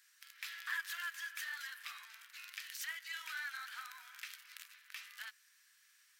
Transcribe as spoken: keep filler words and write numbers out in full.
I tried to telephone, they said you were not home.